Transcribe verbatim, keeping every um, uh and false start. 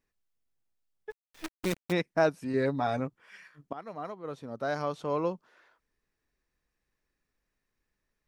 Así es, mano. Mano, mano, pero si no te ha dejado solo.